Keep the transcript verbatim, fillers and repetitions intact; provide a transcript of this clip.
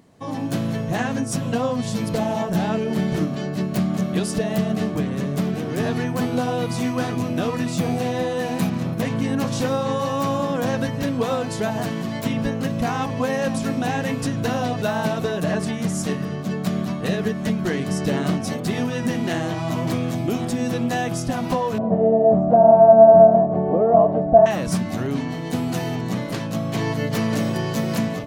Having some notions about how to improve. You're standing where everyone loves you and will notice your hair. Making sure everything works right. Keeping the cobwebs from adding to the blah. But as we said, everything breaks down, so deal with it now. Move to the next time for it. We're all just passing through.